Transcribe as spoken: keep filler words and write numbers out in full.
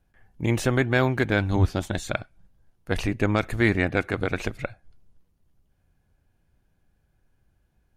Ni'n symud mewn gyda nhw wythnos nesaf, felly dyma'r cyfeiriad ar gyfer y llyfrau.